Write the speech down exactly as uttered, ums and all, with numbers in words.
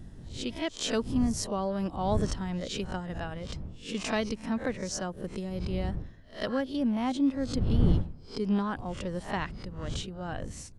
She kept choking and swallowing all the time that she thought about it. She tried to comfort herself with the idea that what he imagined her to be did not alter the fact of what she was.